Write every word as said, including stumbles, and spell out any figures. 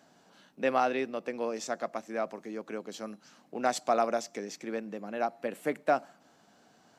de Madrid, no tengo esa capacidad porque yo creo que son unas palabras que describen de manera perfecta